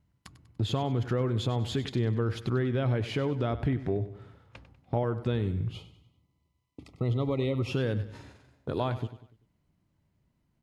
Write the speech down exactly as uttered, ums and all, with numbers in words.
The psalmist wrote in Psalm sixty and verse three, Thou hast showed thy people hard things. Friends, nobody ever said that life is